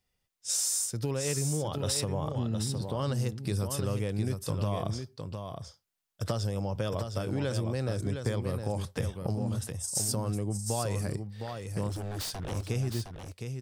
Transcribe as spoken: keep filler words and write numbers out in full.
Se tulee eri muodossa eri vaan. Muodossa mm. vaan. Se on aina hetki, että sillä oikein nyt, nyt on taas. Ja taas mikä mua pelottaa. Yleensä kun menee niitä pelkoja kohti, on mun mielestä se on niinku vaihe, johon sun kehityt.